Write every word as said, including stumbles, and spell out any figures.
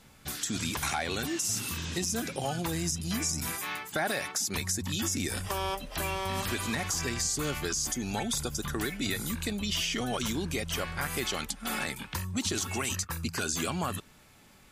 To the islands isn't always easy. FedEx makes it easier. With next-day service to most of the Caribbean, you can be sure you'll get your package on time, which is great because your mother